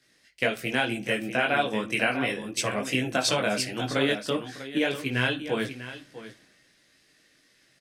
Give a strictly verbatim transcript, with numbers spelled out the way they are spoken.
que al final intentar algo, tirarme chorrocientas horas en un proyecto y al final, pues...